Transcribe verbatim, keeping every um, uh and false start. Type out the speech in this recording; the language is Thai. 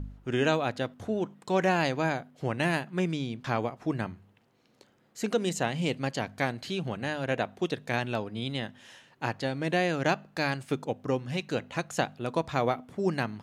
หรือเราอาจจะพูดก็ได้ว่าหัวหน้าไม่มีภาวะผู้นำซึ่งก็มีสาเหตุมาจากการที่หัวหน้าระดับผู้จัดการเหล่านี้เนี่ยอาจจะไม่ได้รับการฝึกอบรมให้เกิดทักษะแล้วก็ภาวะผู้น